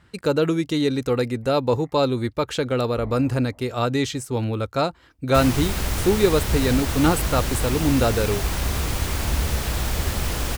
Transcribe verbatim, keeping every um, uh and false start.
ಈ ಕದಡುವಿಕೆಯಲ್ಲಿ ತೊಡಗಿದ್ದ ಬಹುಪಾಲು ವಿಪಕ್ಷಗಳವರ ಬಂಧನಕ್ಕೆ ಆದೇಶಿಸುವ ಮೂಲಕ ಗಾಂಧಿ ಸುವ್ಯವಸ್ಥೆಯನ್ನು ಪುನಃಸ್ಥಾಪಿಸಲು ಮುಂದಾದರು.